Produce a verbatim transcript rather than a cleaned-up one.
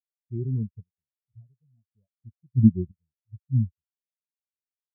കേരളോത്സവത്തിൽ ഭരതനാട്യ കുച്ചിപ്പുടി വേദികൾ വിസ്മയിച്ചു.